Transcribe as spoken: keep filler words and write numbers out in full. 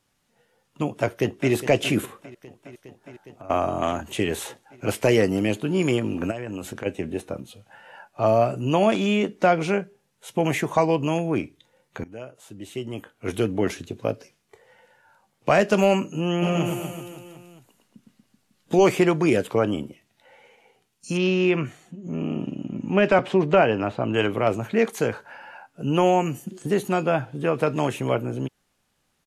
ну, так сказать, перескочив а, через расстояние между ними и мгновенно сократив дистанцию. А, но и также с помощью холодного «вы», когда собеседник ждет больше теплоты. Поэтому м- плохи любые отклонения. И м- мы это обсуждали, на самом деле, в разных лекциях, но здесь надо сделать одно очень важное замечание.